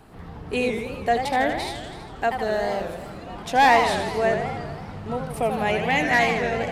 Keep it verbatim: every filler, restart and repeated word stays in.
If the charge of the trash would move from my rent, I will